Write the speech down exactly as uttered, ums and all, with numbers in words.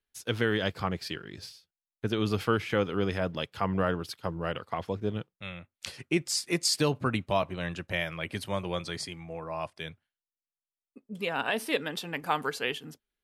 a very iconic series because it was the first show that really had like Kamen Rider versus Kamen Rider conflict in it. Mm. It's it's still pretty popular in Japan. Like it's one of the ones I see more often. Yeah, I see it mentioned in conversations.